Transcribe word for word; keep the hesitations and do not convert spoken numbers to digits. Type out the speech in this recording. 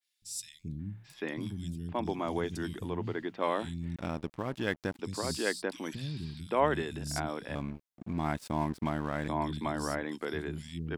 sing, fumble my way through a little bit of guitar. Uh, the project, def- the project definitely started out as um, my songs, my writing, songs, my writing, but it is it